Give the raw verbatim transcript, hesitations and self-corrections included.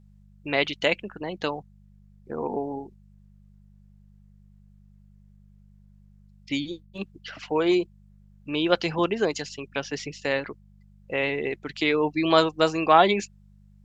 médio e técnico, né? Então, eu sim, foi meio aterrorizante, assim, pra ser sincero. É, porque eu vi uma das linguagens